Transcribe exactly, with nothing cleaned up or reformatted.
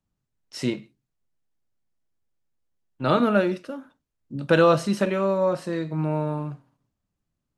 Sí. No, no la he visto. Pero sí salió hace como...